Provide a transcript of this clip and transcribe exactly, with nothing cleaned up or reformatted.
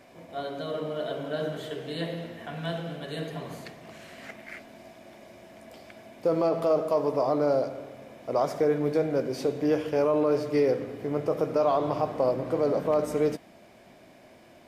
قال الدورة الملازم الشبيح محمد من مدينة حمص. تم إلقاء القبض على العسكري المجند الشبيح خير الله شقير في منطقة درعا المحطة من قبل أفراد سرية